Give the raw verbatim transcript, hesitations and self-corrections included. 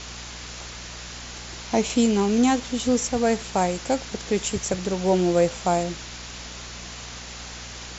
афина у меня отключился wi fi как подключиться к другому вай фаю